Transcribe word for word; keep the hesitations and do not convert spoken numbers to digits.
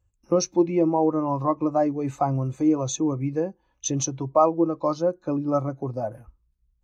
No es podia moure en el rogle d'aigua i fang on feia la seua vida sense topar alguna cosa que li la recordara.